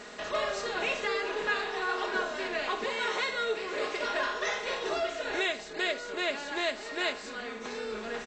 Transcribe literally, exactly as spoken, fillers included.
Miss, miss, miss, miss, miss.